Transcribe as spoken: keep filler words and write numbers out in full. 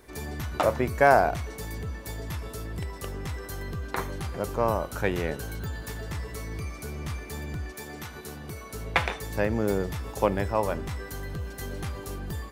ปาปริก้าแล้วก็คาเยนใช้มือคนให้เข้ากัน